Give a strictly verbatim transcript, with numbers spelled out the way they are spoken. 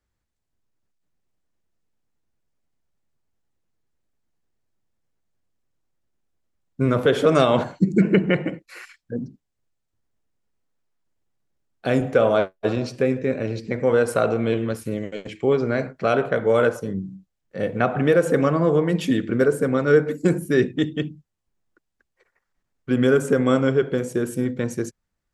Não fechou, não. Ah, então, a a gente tem, tem- a gente tem conversado mesmo assim, minha esposa, né? Claro que agora, assim, é, na primeira semana eu não vou mentir, primeira semana eu repensei. Primeira semana eu repensei assim, pensei assim.